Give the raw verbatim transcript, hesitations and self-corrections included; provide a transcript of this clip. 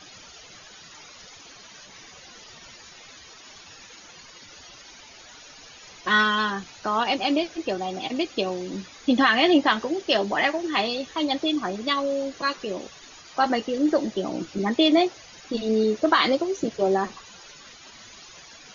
À, có em em biết cái kiểu này này, em biết kiểu thỉnh thoảng ấy, thỉnh thoảng cũng kiểu bọn em cũng hay hay nhắn tin hỏi nhau qua kiểu qua mấy cái ứng dụng kiểu nhắn tin ấy, thì các bạn ấy cũng chỉ kiểu là